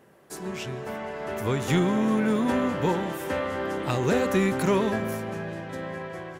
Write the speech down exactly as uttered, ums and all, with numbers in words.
Служив твою любов, але ти кров